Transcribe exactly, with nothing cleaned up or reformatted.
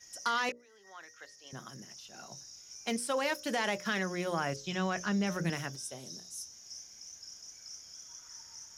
I really wanted Christina on that show. And so after that, I kind of realized, you know what, I'm never going to have a say in this.